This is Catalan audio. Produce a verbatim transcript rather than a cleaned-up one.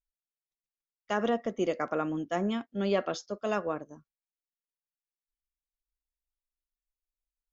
Cabra que tira cap a la muntanya, no hi ha pastor que la guarde.